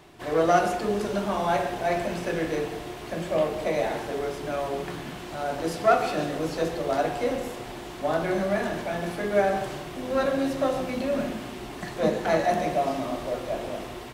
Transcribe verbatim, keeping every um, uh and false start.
There were a lot of students in the hall. I, I considered it controlled chaos. There was no uh, disruption. It was just a lot of kids wandering around trying to figure out what are we supposed to be doing. But I, I think all in all it worked out well.